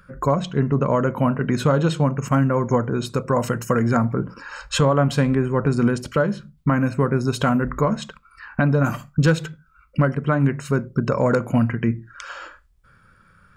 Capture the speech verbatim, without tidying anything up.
cost into the order quantity. So I just want to find out what is the profit, for example. So all I'm saying is what is the list price minus what is the standard cost, and then I'm just multiplying it with, with the order quantity.